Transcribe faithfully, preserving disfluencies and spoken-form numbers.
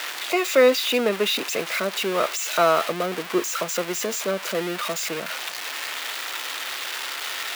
At first, gym memberships and car tune-ups are among the goods or services now turning costlier.